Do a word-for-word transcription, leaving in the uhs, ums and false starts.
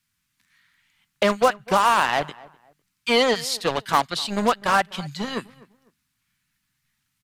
and what God is still accomplishing and what God can do.